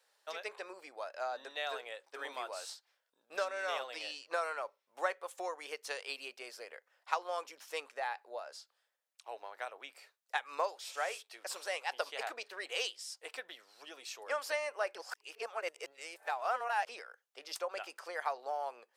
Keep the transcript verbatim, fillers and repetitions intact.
do you think the movie was? Uh, the, Nailing the, it. The Three movie months. Was. No, no, no. Nailing the it. no, no, no. Right before we hit to eighty-eight days later. How long do you think that was? Oh my God, a week. At most, right? Dude, that's what I'm saying. At the, yeah. It could be three days. It could be really short. You know what I'm saying? Like, it, it, it, it fell. I don't know that here. They just don't make no. it clear how long